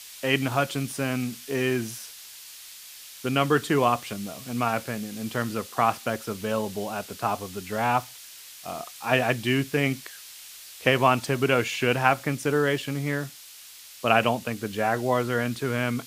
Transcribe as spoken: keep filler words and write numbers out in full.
Aiden Hutchinson is the number two option, though, in my opinion, in terms of prospects available at the top of the draft. Uh, I, I do think Kayvon Thibodeaux should have consideration here, but I don't think the Jaguars are into him.